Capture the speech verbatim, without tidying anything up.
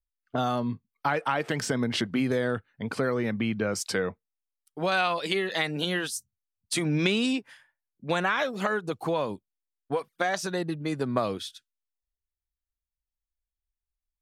Um, I, I think Simmons should be there, and clearly Embiid does too. Well, here and here's, to me, when I heard the quote, what fascinated me the most